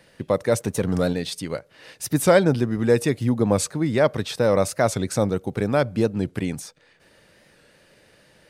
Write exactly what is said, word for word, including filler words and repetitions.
Подкаста «Терминальное чтиво». Специально для библиотек Юга Москвы я прочитаю рассказ Александра Куприна «Бедный принц».